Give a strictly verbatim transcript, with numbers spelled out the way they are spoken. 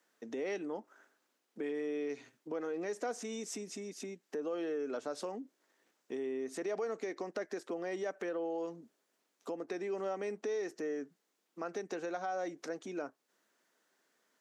de él, ¿no? Eh, bueno, en esta sí, sí, sí, sí, te doy la razón. Eh, sería bueno que contactes con ella, pero como te digo nuevamente, este, mantente relajada y tranquila.